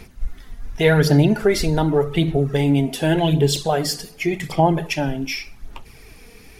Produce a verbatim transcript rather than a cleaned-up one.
There is an increasing number of people being internally displaced due to climate change.